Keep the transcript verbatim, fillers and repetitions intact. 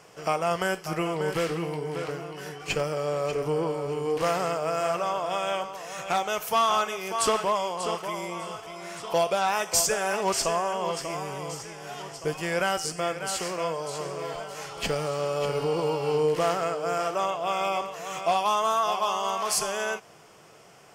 علمت رو به رو کرب و بلا همه فانی تو باقی قاب عکس اتاقی بگیر از من سراغ کرب و بلا آقا آقا مسن